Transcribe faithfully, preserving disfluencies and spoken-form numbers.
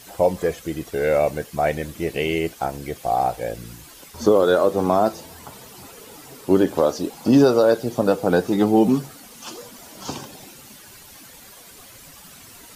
kommt der Spediteur mit meinem Gerät angefahren. So, der Automat wurde quasi dieser Seite von der Palette gehoben.